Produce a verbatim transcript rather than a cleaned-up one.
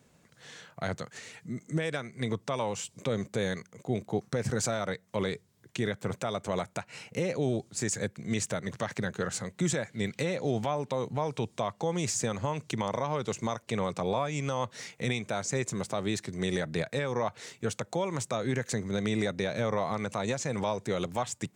aiheuttanut. Meidän niin kuin taloustoimittajien kunkku Petri Sajari oli kirjoittanut tällä tavalla, että E U, siis että mistä niin pähkinänkuoressa on kyse, niin E U valto, valtuuttaa komission hankkimaan rahoitusmarkkinoilta lainaa enintään seitsemänsataaviisikymmentä miljardia euroa, josta kolmesataayhdeksänkymmentä miljardia euroa annetaan jäsenvaltioille vasti,